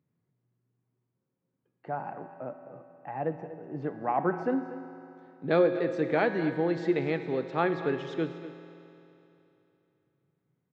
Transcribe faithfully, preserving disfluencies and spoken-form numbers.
God, uh, uh, added to, is it Robertson? No, it, it's a guy that you've only seen a handful of times, but it just goes.